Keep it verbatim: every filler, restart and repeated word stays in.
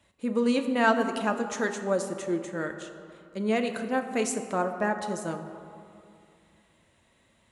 He believed now that the Catholic Church was the true church, and yet he could not face the thought of baptism.